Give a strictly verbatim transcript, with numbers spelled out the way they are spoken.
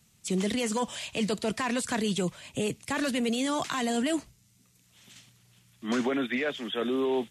del riesgo, el doctor Carlos Carrillo. Eh, Carlos, bienvenido a la W. Muy buenos días, un saludo